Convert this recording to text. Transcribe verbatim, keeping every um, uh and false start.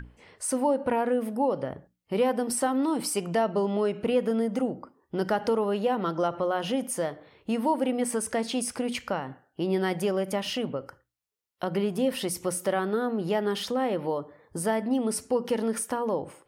Свой прорыв года. Рядом со мной всегда был мой преданный друг, на которого я могла положиться и вовремя соскочить с крючка и не наделать ошибок. Оглядевшись по сторонам, я нашла его за одним из покерных столов.